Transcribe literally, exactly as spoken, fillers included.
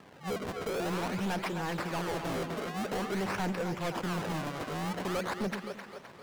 internationalen Zusammenarbeit und Elefanten in Portugal zuletzt mit